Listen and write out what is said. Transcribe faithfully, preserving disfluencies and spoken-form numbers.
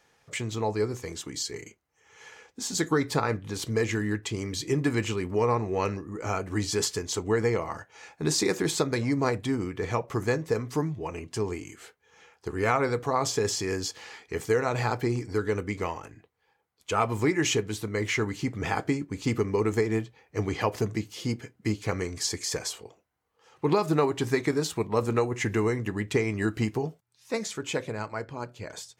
and all the other things we see. This is a great time to just measure your team's individually one-on-one uh, resistance of where they are and to see if there's something you might do to help prevent them from wanting to leave. The reality of the process is if they're not happy, they're going to be gone. The job of leadership is to make sure we keep them happy, we keep them motivated, and we help them be, keep becoming successful. Would love to know what you think of this. Would love to know what you're doing to retain your people. Thanks for checking out my podcast.